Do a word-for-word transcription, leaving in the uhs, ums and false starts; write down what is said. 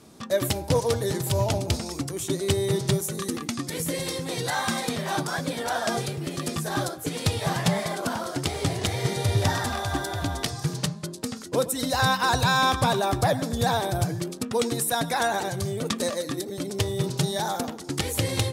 ẹ̀fún kó lè fọ́hùn tó ṣe é jó sí. Bisimilahi Rahmani Rahim Saoty Arẹwà òdèrè yá. Ó ti yá alápàlà pẹ̀lú yàrá kò ní sàkárà mi ó tẹ̀lé mi ní kíá.